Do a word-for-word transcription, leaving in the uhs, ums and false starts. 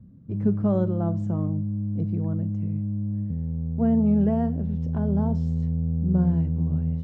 You could call it a love song if you wanted to. When you left, I lost my voice.